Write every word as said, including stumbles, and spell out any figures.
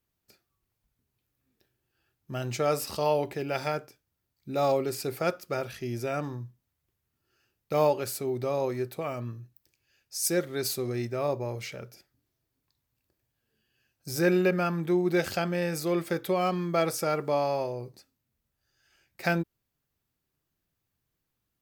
من چو از خاک لحد لاله صفت برخیزم، داغ سودای توام سر سویدا باشد. ظل ممدود خم زلف توام بر سر باد،